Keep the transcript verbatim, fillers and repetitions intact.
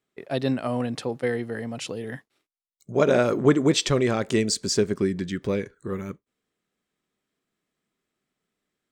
I didn't own until very, very much later. What uh, which, which Tony Hawk games specifically did you play growing up?